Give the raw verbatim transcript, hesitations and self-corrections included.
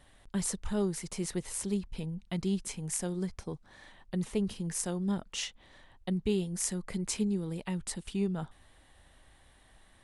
I suppose it is with sleeping and eating so little, and thinking so much, and being so continually out of humour.